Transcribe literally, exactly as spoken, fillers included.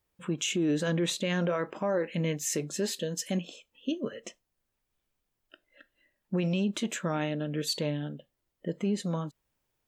if we choose, understand our part in its existence and heal it. We need to try and understand that these monsters